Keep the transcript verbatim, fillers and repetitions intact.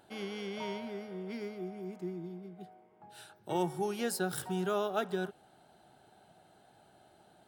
آهوی زخمی را اگر